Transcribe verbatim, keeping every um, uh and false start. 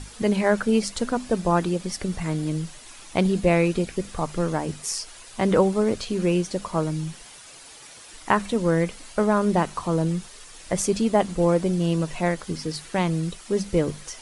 Then Heracles took up the body of his companion, and he buried it with proper rites, and over it he raised a column. Afterward, around that column, a city that bore the name of Heracles' friend was built,